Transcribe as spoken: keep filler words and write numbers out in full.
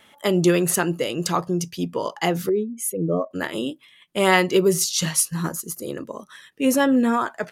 and doing something, talking to people every single night. And it was just not sustainable because I'm not a